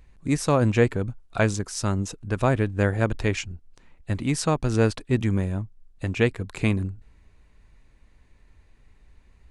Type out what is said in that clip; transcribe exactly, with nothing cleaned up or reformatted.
Esau and Jacob, Isaac's sons, divided their habitation, and Esau possessed Idumea, and Jacob Canaan.